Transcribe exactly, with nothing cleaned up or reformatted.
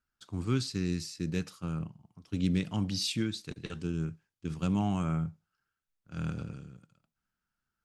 Ce qu'on veut, c'est c'est d'être, euh, entre guillemets, ambitieux, c'est-à-dire de, de vraiment euh, euh,